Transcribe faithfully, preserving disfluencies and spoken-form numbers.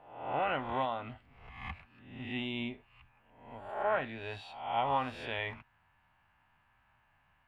I want to run the, before I do this, I want to say